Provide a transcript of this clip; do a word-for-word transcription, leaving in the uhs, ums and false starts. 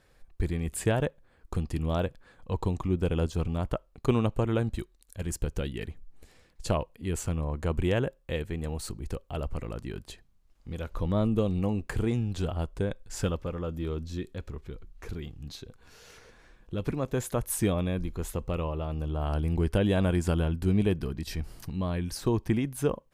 per iniziare, continuare o concludere la giornata con una parola in più rispetto a ieri. Ciao, io sono Gabriele e veniamo subito alla parola di oggi. Mi raccomando, non cringiate se la parola di oggi è proprio cringe. La prima testazione di questa parola nella lingua italiana risale al duemiladodici, ma il suo utilizzo